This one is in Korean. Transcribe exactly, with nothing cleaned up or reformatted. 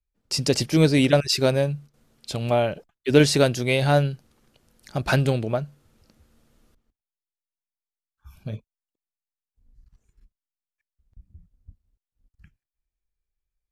진짜 집중해서 일하는 시간은 정말 여덟 시간 중에 한, 한 반 정도만? 네.